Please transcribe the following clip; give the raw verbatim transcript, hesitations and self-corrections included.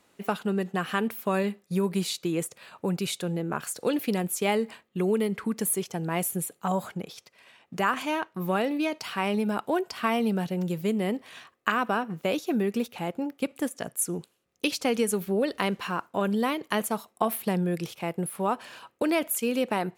einfach nur mit einer Handvoll Yogis stehst und die Stunde machst. Und finanziell lohnen tut es sich dann meistens auch nicht. Daher wollen wir Teilnehmer und Teilnehmerinnen gewinnen, aber welche Möglichkeiten gibt es dazu? Ich stelle dir sowohl ein paar Online- als auch Offline-Möglichkeiten vor und erzähle dir beim